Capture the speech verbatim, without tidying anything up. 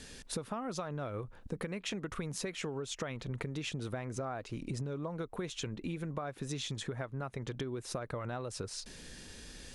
So far as I know, the connection between sexual restraint and conditions of anxiety is no longer questioned even by physicians who have nothing to do with psychoanalysis.